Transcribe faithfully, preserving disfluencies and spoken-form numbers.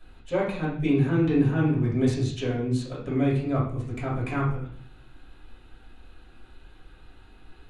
Jack had been hand in hand with Missus Jones at the making up of the Kappa Kappa.